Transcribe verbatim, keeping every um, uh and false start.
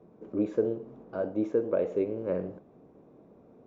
recent uh decent pricing and